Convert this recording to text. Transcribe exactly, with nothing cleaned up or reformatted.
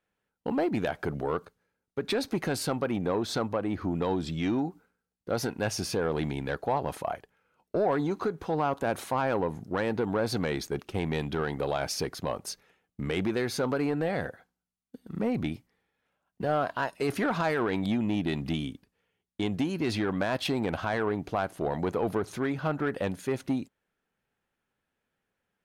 Well, maybe that could work, but just because somebody knows somebody who knows you doesn't necessarily mean they're qualified. Or you could pull out that file of random resumes that came in during the last six months. Maybe there's somebody in there. Maybe. Now, I, if you're hiring, you need Indeed. Indeed is your matching and hiring platform with over three hundred fifty